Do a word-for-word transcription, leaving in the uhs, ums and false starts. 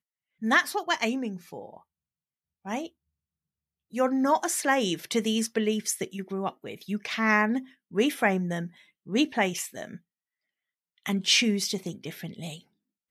And that's what we're aiming for, right? You're not a slave to these beliefs that you grew up with. You can reframe them, replace them, and choose to think differently.